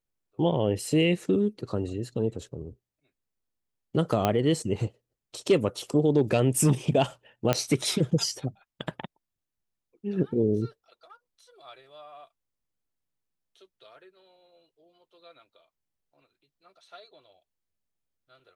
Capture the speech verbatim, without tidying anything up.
まあ、エスエフ って感じですかね、確かに。なんかあれですね。聞けば聞くほどガン積みが増してきました。ガンツ、うん。あ、ガンツもあれは、ちょっとあれの大元がなんか、なんか最後の、なんだろ